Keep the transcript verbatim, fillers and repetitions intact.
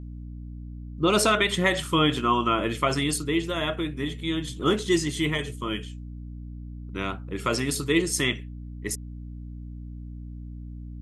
Não necessariamente hedge fund, não, né? Eles fazem isso desde a época, desde que antes, antes de existir hedge fund, né? Eles fazem isso desde sempre.